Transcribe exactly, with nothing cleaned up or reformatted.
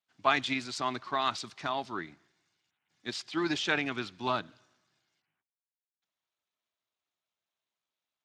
by Jesus on the cross of Calvary. It's through the shedding of his blood.